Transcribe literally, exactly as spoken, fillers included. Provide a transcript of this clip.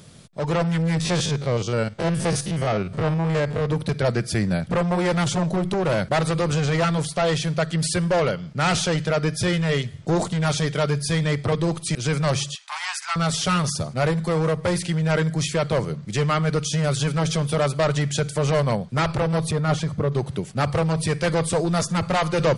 Ogromnie mnie cieszy to, że ten festiwal promuje produkty tradycyjne, promuje naszą kulturę. Bardzo dobrze, że Janów staje się takim symbolem naszej tradycyjnej kuchni, naszej tradycyjnej produkcji żywności. To jest dla nas szansa na rynku europejskim i na rynku światowym, gdzie mamy do czynienia z żywnością coraz bardziej przetworzoną, na promocję naszych produktów, na promocję tego, co u nas naprawdę dobre.